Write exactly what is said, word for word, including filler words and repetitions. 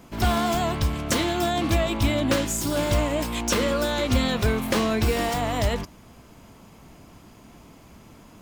Till I'm breaking a sweat, till I never forget.